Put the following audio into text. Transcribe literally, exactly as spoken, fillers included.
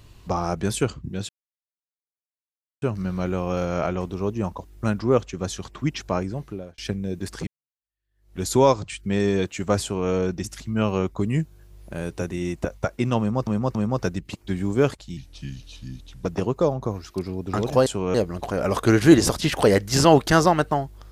Bah, bien sûr, bien sûr, même à l'heure, heu, à l'heure d'aujourd'hui, il y a encore plein de joueurs. Tu vas sur Twitch, par exemple, la chaîne de stream. Le soir, tu te mets, tu vas sur euh, des streamers euh, connus. Euh, t'as des, t'as, t'as énormément, énormément, énormément, t'as des pics de viewers qui, qui, qui, qui battent des records encore jusqu'au jour d'aujourd'hui. Incroyable, sur, euh... incroyable. Alors que le jeu, il est sorti, je crois, il y a dix ans ou quinze ans maintenant.